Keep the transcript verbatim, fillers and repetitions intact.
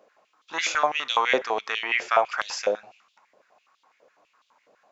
Please show me the way to Dairy Farm Crescent.